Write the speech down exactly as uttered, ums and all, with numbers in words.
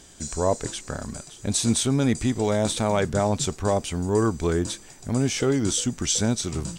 prop experiments. And since so many people asked how I balance the props and rotor blades, I'm going to show you the super sensitive